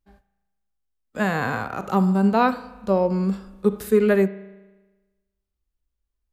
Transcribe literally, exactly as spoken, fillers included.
eh, att använda. De uppfyller inte